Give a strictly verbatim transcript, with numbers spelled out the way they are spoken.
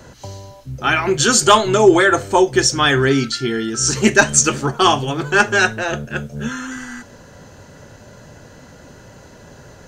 I just don't know where to focus my rage here, you see? That's the problem.